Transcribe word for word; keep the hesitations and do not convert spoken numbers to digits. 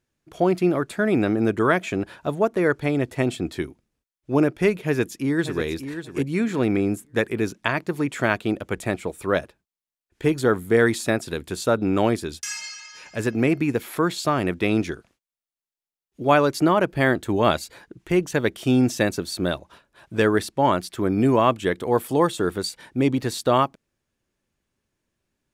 pointing or turning them in the direction of what they are paying attention to. When a pig has its ears has raised, its ears it usually means that it is actively tracking a potential threat. Pigs are very sensitive to sudden noises, as it may be the first sign of danger. While it's not apparent to us, pigs have a keen sense of smell. Their response to a new object or floor surface may be to stop